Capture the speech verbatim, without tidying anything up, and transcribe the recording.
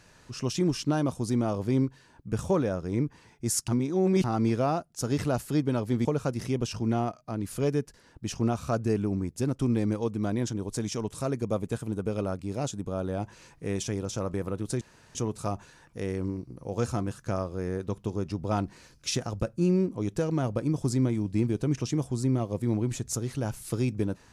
ו-שלושים ושניים אחוז מהערבים בכל הערים. הסכימו האמירה צריך להפריד בין ערבים וכל אחד יחיה בשכונה הנפרדת, בשכונה חד-לאומית. זה נתון מאוד מעניין שאני רוצה לשאול אותך לגביו, ותכף נדבר על ההגירה שדיברה עליה שהירה שלבי, אבל אני רוצה לשאול אותך, עורך המחקר דוקטור ג'ובראן, כש-ארבעים או יותר מ-ארבעים אחוזים מהיהודים ויותר מ-שלושים אחוזים מהערבים אומרים שצריך להפריד בין